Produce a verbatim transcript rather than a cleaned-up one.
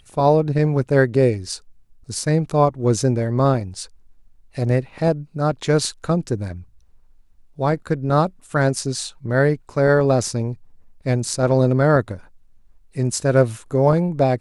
followed him with their gaze. The same thought was in their minds, and it had not just come to them. Why could not Francis marry Claire Lessing and settle in America, instead of going back